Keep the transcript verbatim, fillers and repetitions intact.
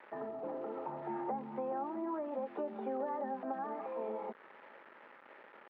That's the only way to get you out of my head.